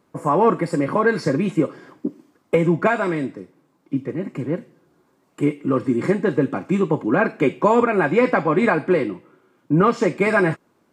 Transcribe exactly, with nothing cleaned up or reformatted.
por favor, que se mejore el servicio, educadamente. Y tener que ver que los dirigentes del Partido Popular, que cobran la dieta por ir al Pleno, no se quedan